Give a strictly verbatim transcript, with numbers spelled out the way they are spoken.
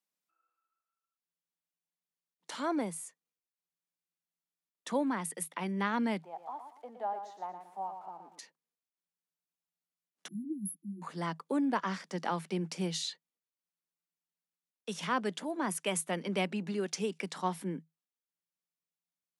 Thomas. Thomas ist ein Name, der oft in Deutschland vorkommt. Thomas' Buch lag unbeachtet auf dem Tisch. Ich habe Thomas gestern in der Bibliothek getroffen.